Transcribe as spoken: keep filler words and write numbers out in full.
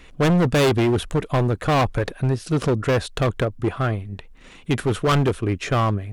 When the baby was put on the carpet and its little dress tucked up behind, it was wonderfully charming.